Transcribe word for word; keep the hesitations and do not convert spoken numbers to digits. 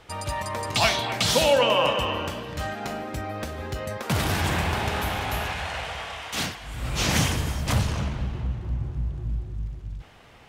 Fight, Sora!